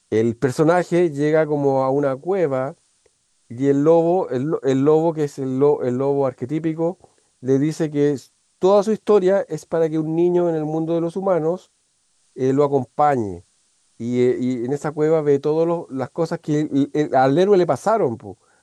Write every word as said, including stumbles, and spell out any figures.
El personaje llega como a una cueva y el lobo, el, lo- el lobo que es el, lo- el lobo arquetípico, le dice que es- toda su historia es para que un niño en el mundo de los humanos eh, lo acompañe. Y, eh, y en esa cueva ve todas las cosas que el- el- al héroe le pasaron, po.